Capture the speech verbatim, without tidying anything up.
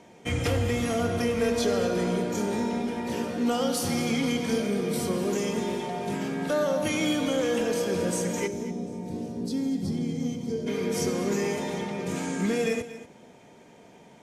जी जी सोने मेरे